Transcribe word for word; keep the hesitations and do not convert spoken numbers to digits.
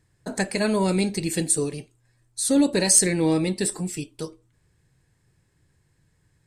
Attaccherà nuovamente i difensori, solo per essere nuovamente sconfitto.